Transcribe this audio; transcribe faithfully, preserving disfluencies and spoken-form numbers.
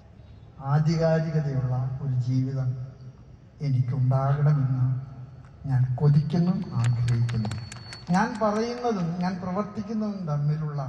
ആധികാരികതയുള്ള ഒരു ജീവിതം എനിക്കുണ്ടാകണമെന്ന് ഞാൻ കൊതിക്കുന്നു, ആഗ്രഹിക്കുന്നു. ഞാൻ പറയുന്നതും ഞാൻ പ്രവർത്തിക്കുന്നതും തമ്മിലുള്ള